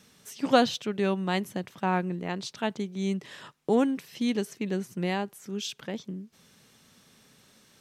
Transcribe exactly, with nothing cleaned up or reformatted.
das Jurastudium, Mindset-Fragen, Lernstrategien und vieles, vieles mehr zu sprechen.